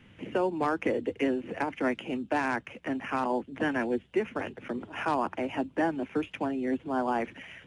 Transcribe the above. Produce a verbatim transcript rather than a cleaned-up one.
so marked is after I came back and how then I was different from how I had been the first twenty years of my life.